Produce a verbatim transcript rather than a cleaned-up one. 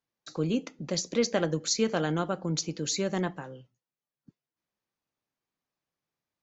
escollit després de l'adopció de la nova constitució de Nepal.